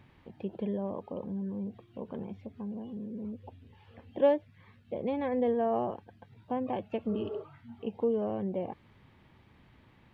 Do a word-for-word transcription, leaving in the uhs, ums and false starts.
didelok koyo ngono iku kena iso apa enggak ngono iku. Terus dekne nak ndelok kan tak cek di iku yo ndek